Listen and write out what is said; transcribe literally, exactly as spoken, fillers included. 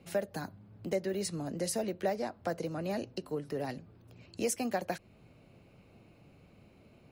Oferta de turismo de sol y playa, patrimonial y cultural. Y es que en Cartagena